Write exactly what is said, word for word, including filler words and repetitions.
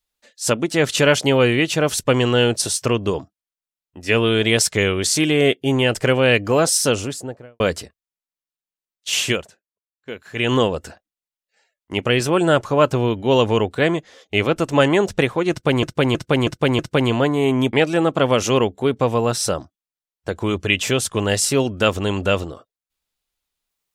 События вчерашнего вечера вспоминаются с трудом. Делаю резкое усилие и, не открывая глаз, сажусь на кровати. Черт, как хреново-то. Непроизвольно обхватываю голову руками, и в этот момент приходит понят, понят, понят, понят, понимание, немедленно провожу рукой по волосам. Такую прическу носил давным-давно.